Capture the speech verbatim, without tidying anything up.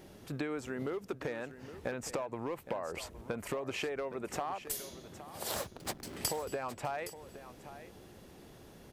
to do is remove the pin and install the roof bars. Then throw the shade over the top, pull it down tight,